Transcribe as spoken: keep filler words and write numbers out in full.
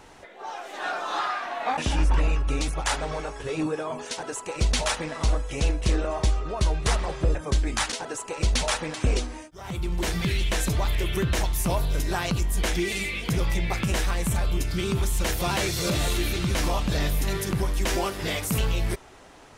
She's playing games, but I don't wanna play with her. I just get it popping, I'm a game killer. One on one I won't ever be, I just get it popping. Hey, riding with me, so after it pops off, the light it to be. Looking back in hindsight with me, we're survivors. Everything you got left, into what you want next.